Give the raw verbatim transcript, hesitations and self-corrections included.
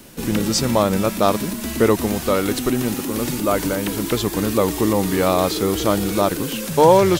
fines de semana en la tarde, pero como tal el experimento con las slaglines empezó con Slago Colombia hace dos años largos. Todos los